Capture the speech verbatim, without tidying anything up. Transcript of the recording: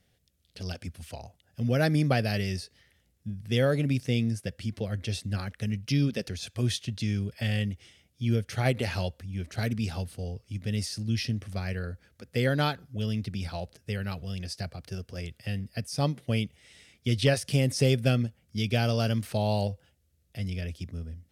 to let people fall. And what I mean by that is there are going to be things that people are just not going to do that they're supposed to do. And you have tried to help, you have tried to be helpful, you've been a solution provider, but they are not willing to be helped. They are not willing to step up to the plate. And at some point, you just can't save them. You got to let them fall and you got to keep moving.